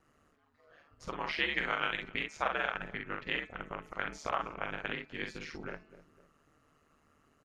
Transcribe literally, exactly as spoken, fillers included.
Zur Moschee gehören eine Gebetshalle, eine Bibliothek, ein Konferenzsaal und eine religiöse Schule.